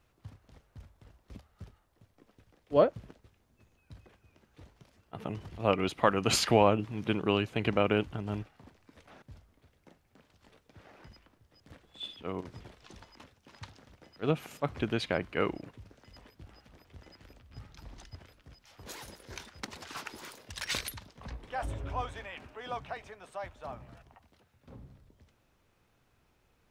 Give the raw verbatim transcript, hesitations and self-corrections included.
What? Nothing. I thought it was part of the squad and didn't really think about it, and then... So... Where the fuck did this guy go? Gas is closing in. Relocating the safe zone.